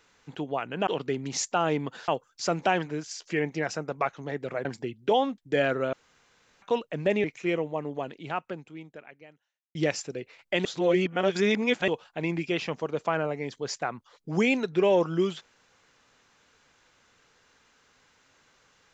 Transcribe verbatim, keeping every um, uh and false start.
to one, and or they miss time. Now, sometimes the Fiorentina centre back made the right times, they don't. They're uh, and then you're clear on one on one. It happened to Inter again yesterday, and slowly an indication for the final against West Ham. Win, draw, or lose.